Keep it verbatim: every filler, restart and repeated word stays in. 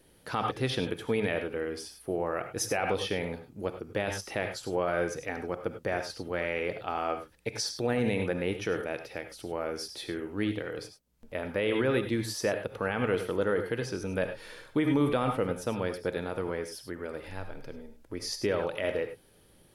competition between editors for establishing what the best text was and what the best way of explaining the nature of that text was to readers. And they really do set the parameters for literary criticism that we've moved on from in some ways, but in other ways we really haven't. I mean, we still edit